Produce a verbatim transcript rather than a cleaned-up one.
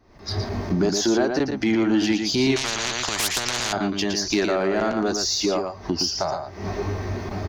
به صورت بیولوژیکی برای کشتن همجنسگرایان و سیاه‌پوستان